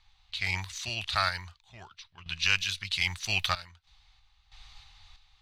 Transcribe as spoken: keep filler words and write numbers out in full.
came full-time courts, where the judges became full-time